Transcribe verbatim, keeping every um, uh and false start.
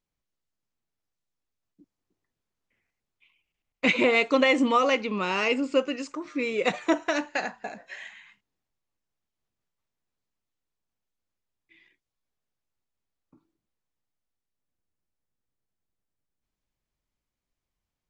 É, quando a esmola é demais, o santo desconfia.